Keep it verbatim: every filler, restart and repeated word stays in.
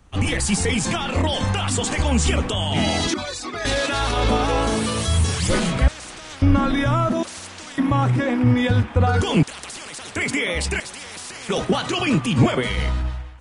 dieciséis garrotazos de concierto. Yo esperaba un aliado, tu imagen y el trago. Con tres diez, tres diez, cero cuatro veintinueve.